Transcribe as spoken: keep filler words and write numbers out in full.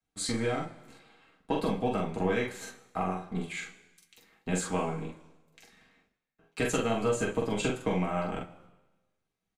úsilia, potom podám projekt a nič. Neschválený. Keď sa dám zase po tom všetkom